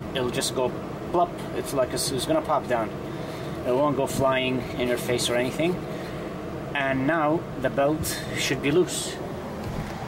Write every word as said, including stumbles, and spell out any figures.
it'll just go plop. It's like a, it's gonna pop down. It won't go flying in your face or anything. And now the belt should be loose.